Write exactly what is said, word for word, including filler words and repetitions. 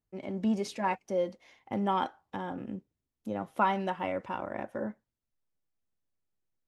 and, and be distracted and not, um, you know, find the higher power ever.